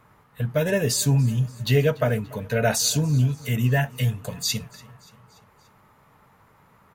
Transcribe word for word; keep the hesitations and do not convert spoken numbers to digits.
El padre de Sumi llega para encontrar a Sumi herida e inconsciente.